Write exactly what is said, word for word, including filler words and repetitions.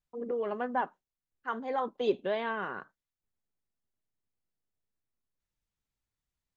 ลองดูแล้วมันแบบทำให้เราติดด้วยอ่ะ